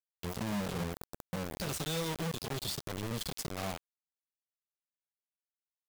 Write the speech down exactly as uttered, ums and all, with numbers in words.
ただそれをもっと取ろうとした理由の一つが、